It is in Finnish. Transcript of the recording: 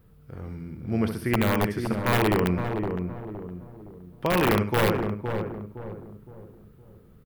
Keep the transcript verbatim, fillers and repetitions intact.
Mun mielestä siinä on itse asiassa paljon, paljon, paljon koe,